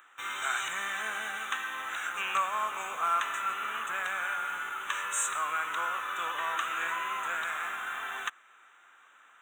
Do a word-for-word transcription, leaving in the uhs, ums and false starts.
성한 곳도 없는데